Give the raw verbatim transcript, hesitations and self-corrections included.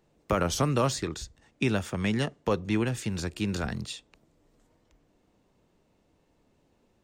però són dòcils i la femella pot viure fins a quinze anys.